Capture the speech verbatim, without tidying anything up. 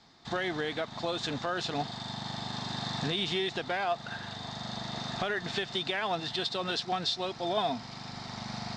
spray rig up close and personal, and he's used about one hundred fifty gallons just on this one slope alone.